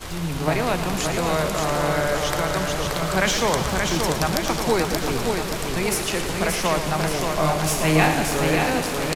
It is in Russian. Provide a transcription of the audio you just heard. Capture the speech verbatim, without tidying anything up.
Не говорила о том, что, э, что о том, что хорошо, хорошо одному какое-то, но если человеку хорошо одному э, постоянно, постоянно